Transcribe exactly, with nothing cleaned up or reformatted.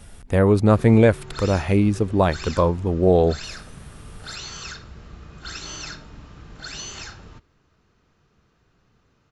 There was nothing left but a haze of light above the wall.